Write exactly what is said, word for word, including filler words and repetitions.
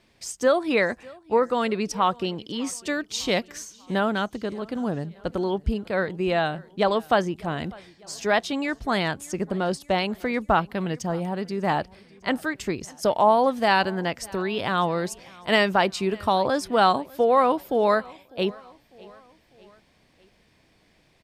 Still here, we're going to be talking Easter chicks. No, not the good-looking women, but the little pink or the uh, yellow fuzzy kind. Stretching your plants to get the most bang for your buck. I'm going to tell you how to do that. And fruit trees. So all of that in the next three hours. And I invite you to call as well, four oh four, eight